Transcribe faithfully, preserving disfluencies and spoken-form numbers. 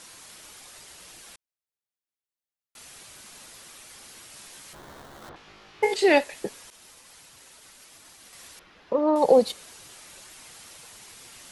但是，嗯，我觉